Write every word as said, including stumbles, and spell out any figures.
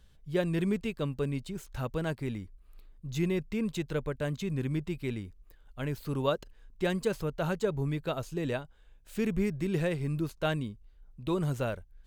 या निर्मिती कंपनीची स्थापना केली, जिने तीन चित्रपटांची निर्मिती केली आणि सुरुवात त्यांच्या स्वतहाच्या भूमिका असलेल्या फिर भी दिल है हिंदुस्तानी दोन हजार.